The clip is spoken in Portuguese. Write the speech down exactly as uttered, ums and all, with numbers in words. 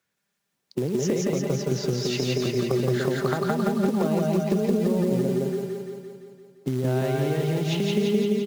Nem sei quantas pessoas tinha, porque quando achou o cara muito mais do que no jogo, né? E aí a gente